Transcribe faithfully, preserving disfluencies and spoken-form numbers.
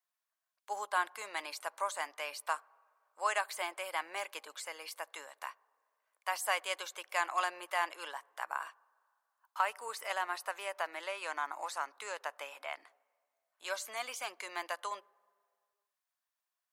Puhutaan kymmenistä prosenteista, voidakseen tehdä merkityksellistä työtä. Tässä ei tietystikään ole mitään yllättävää. Aikuiselämästä vietämme leijonan osan työtä tehden. Jos nelisenkymmentä tuntia